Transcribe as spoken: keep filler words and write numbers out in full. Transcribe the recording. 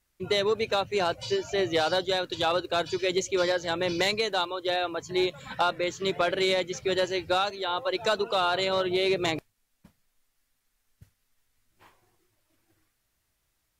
वो भी काफ़ी हद से ज़्यादा जो है वो तजावुज़ कर चुके हैं, जिसकी वजह से हमें महंगे दामों जो है मछली बेचनी पड़ रही है, जिसकी वजह से गाहक यहाँ पर इक्का दुक्का आ रहे हैं और ये महंगे